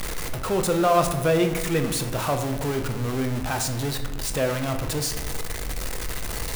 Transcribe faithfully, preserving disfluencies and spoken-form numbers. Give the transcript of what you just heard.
I caught a last vague glimpse of the huddled group of maroon passengers staring up at us.